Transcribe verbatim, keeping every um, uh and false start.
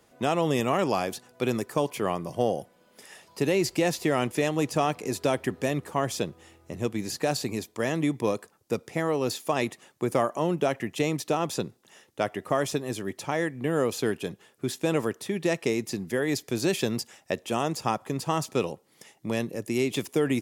not only in our lives, but in the culture on the whole. Today's guest here on Family Talk is Doctor Ben Carson, and he'll be discussing his brand new book, The Perilous Fight, with our own Doctor James Dobson. Doctor Carson is a retired neurosurgeon who spent over two decades in various positions at Johns Hopkins Hospital. When, at the age of thirty-three,